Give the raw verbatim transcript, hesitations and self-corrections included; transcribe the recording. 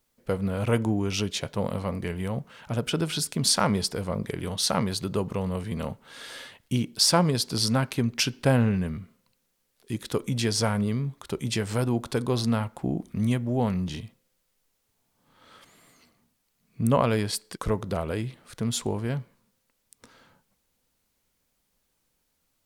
pewne reguły życia tą Ewangelią, ale przede wszystkim sam jest Ewangelią, sam jest dobrą nowiną i sam jest znakiem czytelnym. I kto idzie za nim, kto idzie według tego znaku, nie błądzi. No ale jest krok dalej w tym słowie.